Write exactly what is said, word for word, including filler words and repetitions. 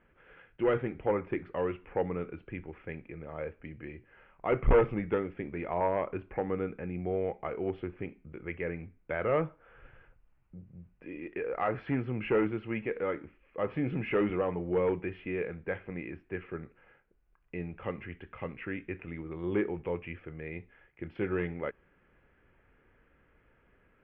Do I think politics are as prominent as people think in the I F B B? I personally don't think they are as prominent anymore. I also think that they're getting better. I've seen some shows this week, like I've seen some shows around the world this year, and definitely it's different in country to country. Italy was a little dodgy for me, considering like